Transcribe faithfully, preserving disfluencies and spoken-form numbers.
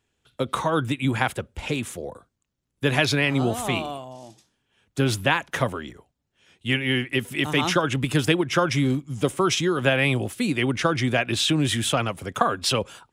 a card that you have to pay for that has an annual oh. fee. Does that cover you? You, you if if uh-huh. they charge you, because they would charge you the first year of that annual fee, they would charge you that as soon as you sign up for the card. So